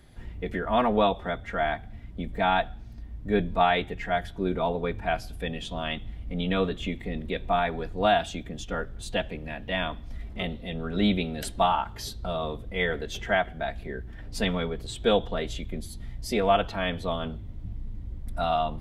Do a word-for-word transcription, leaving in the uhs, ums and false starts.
If you're on a well prep track, you've got good bite, the track's glued all the way past the finish line, and you know that you can get by with less, you can start stepping that down and, and relieving this box of air that's trapped back here. Same way with the spill plates. You can see a lot of times on um,